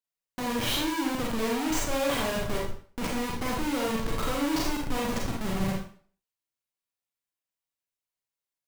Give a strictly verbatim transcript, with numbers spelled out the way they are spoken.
Shin with a very slow haircut is an idea of the closest place to